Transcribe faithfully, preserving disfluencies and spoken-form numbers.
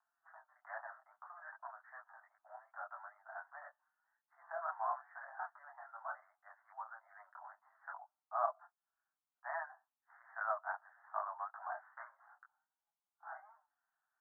to get him included on a trip since he only got the money last minute. She said my mom shouldn't have given him the money if he wasn't even going to show up. Then she shut up after she saw the look on my face. I